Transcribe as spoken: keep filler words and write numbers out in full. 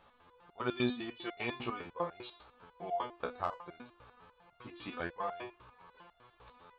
When it is used to Android device or the tablet P C like mine,